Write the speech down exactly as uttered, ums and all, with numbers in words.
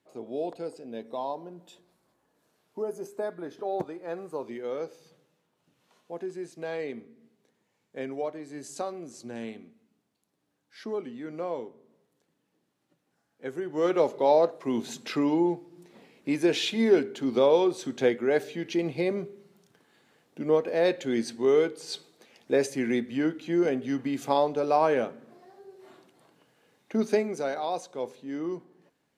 the waters in a garment, who has established all the ends of the earth. What is his name? And what is his son's name? Surely you know. Every word of God proves true. He is a shield to those who take refuge in him. Do not add to his words, lest he rebuke you and you be found a liar. Two things I ask of you,